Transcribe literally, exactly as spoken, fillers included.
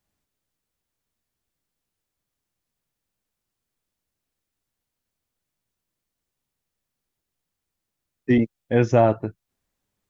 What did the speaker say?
Sim, exato.